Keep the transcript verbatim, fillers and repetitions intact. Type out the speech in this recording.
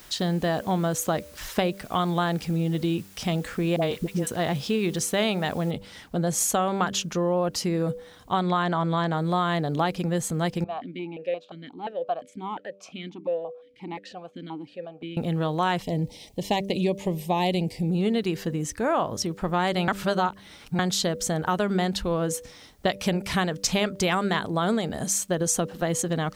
that almost like fake online community can create. Because I hear you just saying that when when there's so much draw to online, online, online, and liking this and liking that and being engaged on that level, but it's not a tangible connection with another human being in real life. And the fact that you're providing community for these girls, you're providing for the friendships and other mentors that can kind of tamp down that loneliness that is so pervasive in our